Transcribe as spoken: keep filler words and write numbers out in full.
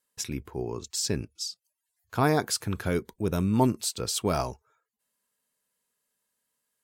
paused since. Kayaks can cope with a monster swell.